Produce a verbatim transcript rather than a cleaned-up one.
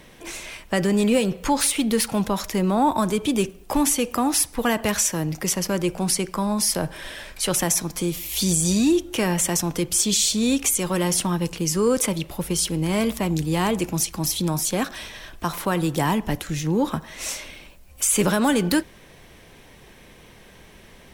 va donner lieu à une poursuite de ce comportement en dépit des conséquences pour la personne, que ce soit des conséquences sur sa santé physique, sa santé psychique, ses relations avec les autres, sa vie professionnelle, familiale, des conséquences financières, parfois légales, pas toujours. C'est vraiment les deux.